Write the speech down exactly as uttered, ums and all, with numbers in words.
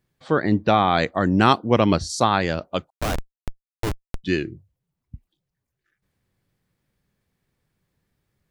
suffer and die are not what a Messiah, a Christ, would do.